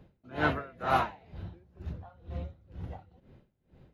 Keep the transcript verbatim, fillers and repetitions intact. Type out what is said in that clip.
never die.